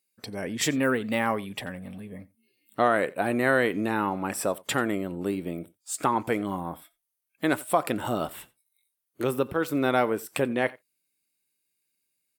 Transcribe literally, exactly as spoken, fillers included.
to that. You should narrate now you turning and leaving. All right, I narrate now myself turning and leaving, stomping off in a fucking huff. Because the person that I was connect